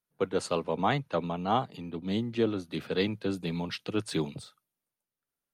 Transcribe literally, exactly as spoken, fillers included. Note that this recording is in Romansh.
Per da salvamaint han manà in dumengia las differentas demonstraziuns.